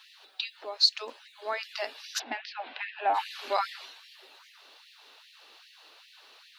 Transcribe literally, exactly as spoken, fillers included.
motive was to avoid the expense of a long war.